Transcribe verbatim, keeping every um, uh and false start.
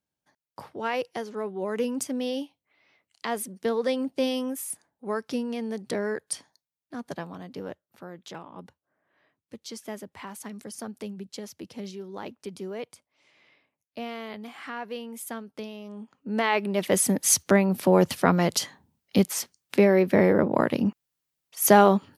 quite as rewarding to me as building things, working in the dirt. Not that I want to do it for a job, but just as a pastime for something, but just because you like to do it. And having something magnificent spring forth from it, it's very, very rewarding. So